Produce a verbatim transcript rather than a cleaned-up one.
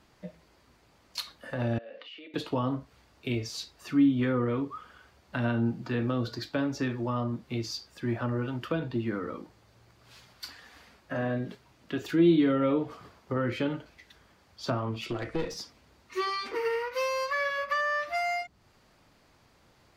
Uh, the cheapest one is three euro and the most expensive one is three hundred twenty euro. And the three euro version sounds like this.